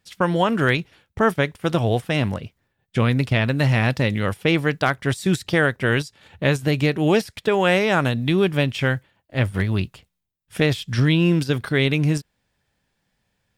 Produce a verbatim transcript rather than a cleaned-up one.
from Wondery, perfect for the whole family. Join the Cat in the Hat and your favorite Doctor Seuss characters as they get whisked away on a new adventure every week. Fish dreams of creating his